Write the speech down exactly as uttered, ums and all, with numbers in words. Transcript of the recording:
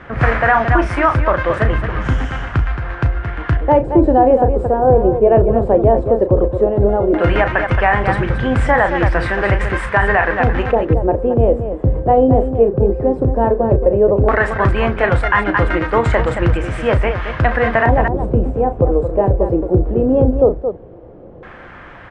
enfrentará un juicio por dos delitos. La exfuncionaria es acusada de limpiar algunos hallazgos de corrupción en una auditoría practicada en dos mil quince a la administración del exfiscal de la República, Luis Martínez. La I N E S, quien fungió en su cargo en el periodo correspondiente a los años dos mil doce al dos mil diecisiete, enfrentará a la justicia por los cargos de incumplimiento